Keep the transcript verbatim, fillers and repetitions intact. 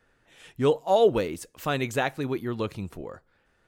You'll always find exactly what you're looking for.